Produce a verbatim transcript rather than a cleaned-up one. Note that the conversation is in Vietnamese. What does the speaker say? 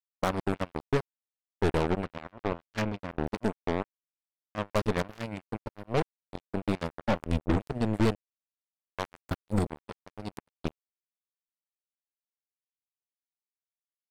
ba mươi tư năm về trước, khởi đầu với một nhóm gồm hai mươi nhà đầu tư đường phố. Và từ năm hai nghìn không trăm hai mươi mốt, thì công ty này có khoảng một nghìn bốn trăm nhân viên và nhiều bộ phận nhân viên.